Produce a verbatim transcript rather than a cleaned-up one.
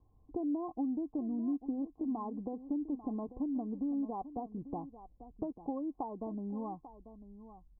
ते मैं उंदे कानूनी केस च मार्गदर्शन ते समर्थन मंगदे होई राबता कीता, पर कोई फायदा नहीं हुआ।